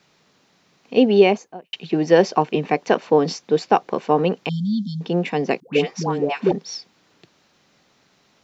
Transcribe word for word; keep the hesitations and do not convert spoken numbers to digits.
A B S urged users of infected phones to stop performing any banking transactions on their phones